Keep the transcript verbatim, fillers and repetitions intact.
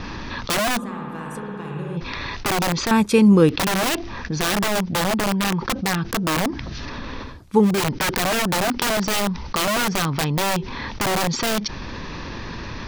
Có mưa rào và dông vài nơi. Tầm nhìn xa trên mười ki lô mét, gió đông đến đông nam cấp ba, cấp bốn. Vùng biển từ Cà Mau đến Kiên Giang có mưa rào vài nơi, tầm nhìn xa